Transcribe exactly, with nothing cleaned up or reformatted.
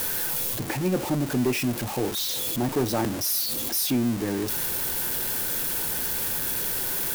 Depending upon the condition of the host, microzymas assume various